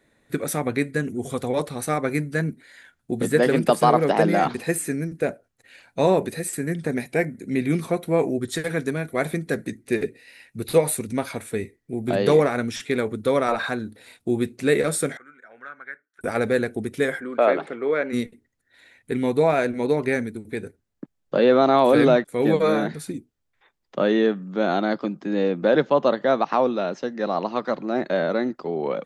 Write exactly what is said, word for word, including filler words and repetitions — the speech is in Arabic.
بتبقى صعبة جدا وخطواتها صعبة جدا، وبالذات بتلاقيك لو انت انت في سنة بتعرف أولى وتانية تحلها. بتحس إن انت اه بتحس إن انت محتاج مليون خطوة، وبتشغل دماغك، وعارف انت بت... بتعصر دماغ حرفيا، وبتدور ايوه على مشكلة وبتدور على حل، وبتلاقي أصلا حلول عمرها ما جت على بالك، وبتلاقي حلول، فاهم؟ فعلا. فاللي هو يعني الموضوع الموضوع جامد وكده، طيب انا هقول فاهم؟ لك فهو ب- بسيط. طيب انا كنت بقالي فتره كده بحاول اسجل على هاكر لان- رانك،